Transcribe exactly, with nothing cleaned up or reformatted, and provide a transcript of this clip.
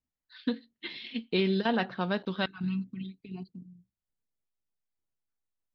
Et là, la cravate aura la même couleur que la chemise.